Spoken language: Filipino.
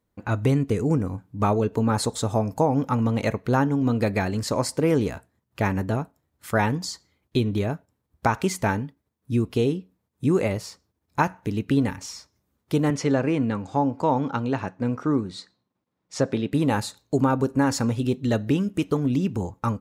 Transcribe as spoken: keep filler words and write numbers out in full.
A twenty-one, bawal pumasok sa Hong Kong ang mga eroplanong manggagaling sa Australia, Canada, France, India, Pakistan, U K, U S, at Pilipinas. Kinansela rin ng Hong Kong ang lahat ng cruise. Sa Pilipinas, umabot na sa mahigit labing pitong libo ang